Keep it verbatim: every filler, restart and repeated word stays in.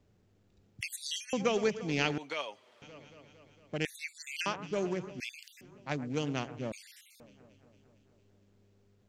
If you will go with me, I will go. But if you will not go with me, I will not go.